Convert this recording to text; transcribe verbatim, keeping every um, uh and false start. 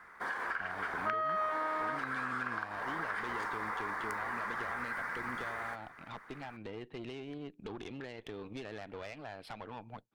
À, cũng đúng, đúng nhưng, nhưng, nhưng mà ý là bây giờ trường trường trường ông là bây giờ ông đang tập trung cho học tiếng Anh để thi lý đủ điểm ra trường với lại làm đồ án là xong rồi đúng không?